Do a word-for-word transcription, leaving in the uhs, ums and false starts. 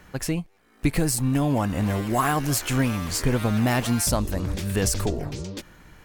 Like, see? Because no one in their wildest dreams could have imagined something this cool.